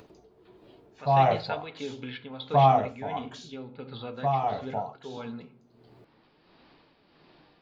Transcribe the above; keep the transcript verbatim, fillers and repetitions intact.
Последние события в ближневосточном регионе делают эту задачу сверхактуальной.